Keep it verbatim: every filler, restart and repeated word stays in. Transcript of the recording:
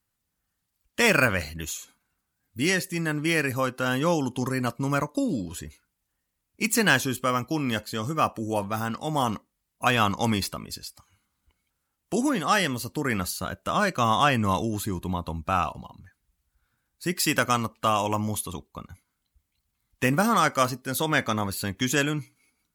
Tervehdys! Viestinnän vierihoitajan jouluturinat numero kuusi. Itsenäisyyspäivän kunniaksi on hyvä puhua vähän oman ajan omistamisesta. Puhuin aiemmassa turinassa, että aika on ainoa uusiutumaton pääomamme. Siksi siitä kannattaa olla mustasukkainen. Tein vähän aikaa sitten somekanavissani kyselyn,